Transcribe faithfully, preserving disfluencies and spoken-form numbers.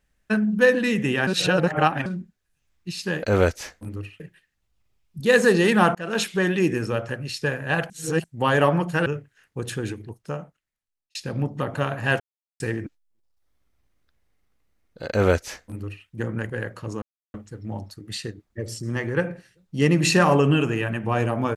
belliydi yani işte Evet. gezeceğin arkadaş belliydi zaten işte her bayramlık her o çocuklukta işte mutlaka her sevindir Evet. gömlek veya kazaktır montu bir şey mevsimine göre yeni bir şey alınırdı yani bayrama